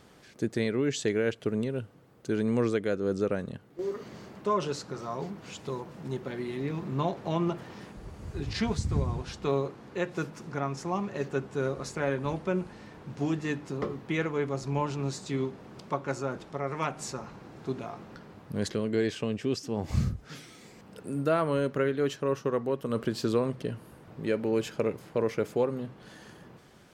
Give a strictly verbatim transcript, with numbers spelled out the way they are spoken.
Ты тренируешься, играешь турниры? Ты же не можешь загадывать заранее. Тоже сказал, что не поверил, но он чувствовал, что этот Grand Slam, этот Australian Open будет первой возможностью показать, прорваться туда. Ну, если он говорит, что он чувствовал. Да, мы провели очень хорошую работу на предсезонке. Я был очень хоро- в хорошей форме.